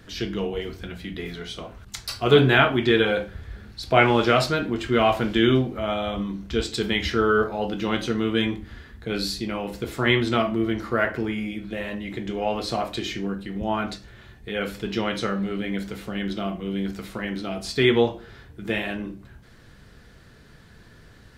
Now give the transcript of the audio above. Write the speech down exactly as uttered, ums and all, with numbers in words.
should go away within a few days or so. Other than that, we did a spinal adjustment, which we often do, um, just to make sure all the joints are moving. Because, you know, if the frame's not moving correctly, then you can do all the soft tissue work you want. If the joints aren't moving, if the frame's not moving, if the frame's not stable, then